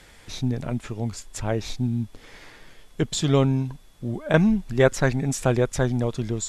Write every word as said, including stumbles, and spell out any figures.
in Anführungszeichen Y U M, Leerzeichen Insta, Leerzeichen Nautilus